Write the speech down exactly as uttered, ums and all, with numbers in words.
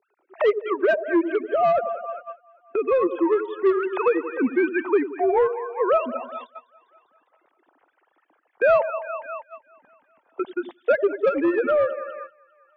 Take the refuge of God to those who are spiritually and physically poor around us. Now, this is the second Sunday in our